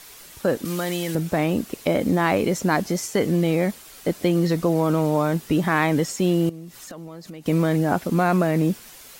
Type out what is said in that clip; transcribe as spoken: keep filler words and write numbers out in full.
put money in the bank at night. It's not just sitting there, that things are going on behind the scenes. Someone's making money off of my money.